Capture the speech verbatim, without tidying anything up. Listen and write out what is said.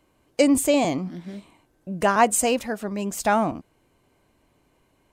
in sin, mm-hmm. God saved her from being stoned.